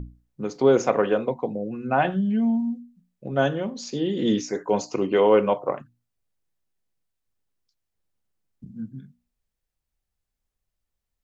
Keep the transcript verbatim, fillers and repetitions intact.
Lo estuve desarrollando como un año, un año, sí, y se construyó en otro año. Ujú.